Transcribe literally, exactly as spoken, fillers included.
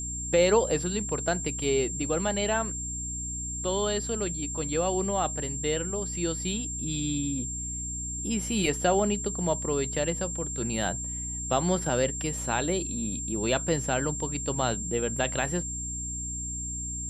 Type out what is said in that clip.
Pero eso es lo importante, que de igual manera todo eso lo lle- conlleva a uno a aprenderlo sí o sí y, y sí, está bonito como aprovechar esa oportunidad. Vamos a ver qué sale y, y voy a pensarlo un poquito más. De verdad, gracias.